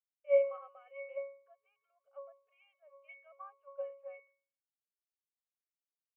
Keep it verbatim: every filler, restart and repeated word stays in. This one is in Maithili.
एहि महामारी में कतेक लोग अपन प्रियजन के गमा चुकल छथि।